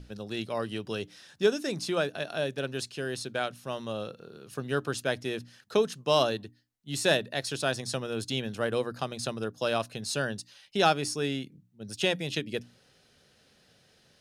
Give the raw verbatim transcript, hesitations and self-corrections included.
in the league, arguably. The other thing, too, I, I, I, that I'm just curious about from uh, from your perspective, Coach Bud, you said exercising some of those demons, right, overcoming some of their playoff concerns. He obviously wins the championship. You get